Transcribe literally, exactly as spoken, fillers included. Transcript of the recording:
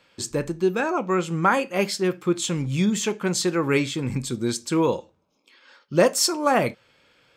is that the developers might actually have put some user consideration into this tool. Let's select